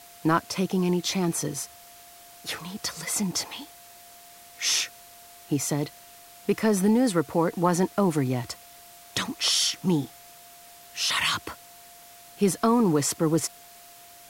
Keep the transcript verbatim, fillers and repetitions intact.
not taking any chances. You need to listen to me. Shh, he said, because the news report wasn't over yet. Don't shh me. Shut up. His own whisper was